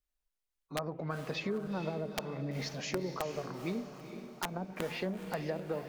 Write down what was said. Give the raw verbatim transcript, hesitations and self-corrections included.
La documentació donada per l'Administració local de Rubí ha anat creixent al llarg del